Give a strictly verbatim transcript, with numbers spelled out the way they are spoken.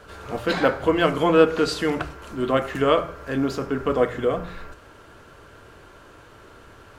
En fait, la première grande adaptation de Dracula, elle ne s'appelle pas Dracula.